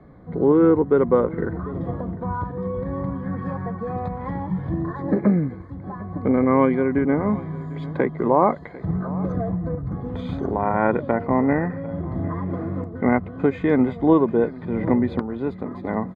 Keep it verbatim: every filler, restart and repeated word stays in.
A little bit above here. And then all you gotta do now is take your lock, slide it back on there. You're gonna have to push in just a little bit because there's gonna be some resistance now.